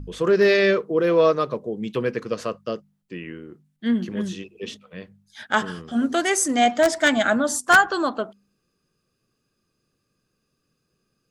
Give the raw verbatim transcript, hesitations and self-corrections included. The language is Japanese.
それで俺はなんかこう認めてくださったっていう気持ちでしたね。うんうん、あ、うん、本当ですね。確かにあのスタートの時